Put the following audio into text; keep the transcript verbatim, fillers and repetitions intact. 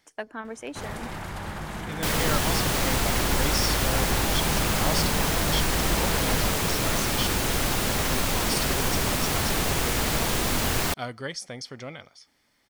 of conversation. And then we are also talking about the race relations and also relations to organizing this last issue. Uh, Grace, thanks for joining us.